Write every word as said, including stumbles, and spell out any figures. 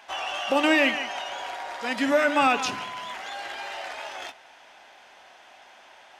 Bonne nuit. Thank you very much.